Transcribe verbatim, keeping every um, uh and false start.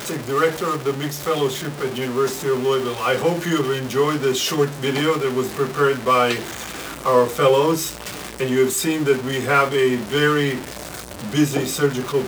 Director of the Mixed Fellowship at University of Louisville. I hope you have enjoyed this short video that was prepared by our fellows, and you have seen that we have a very busy surgical